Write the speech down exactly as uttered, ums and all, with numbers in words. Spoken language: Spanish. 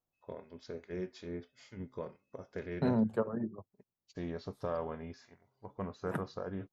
con dulce de leche, con pasteleras. Mm, qué rico. Sí, eso estaba buenísimo. ¿Vos conocés Rosario?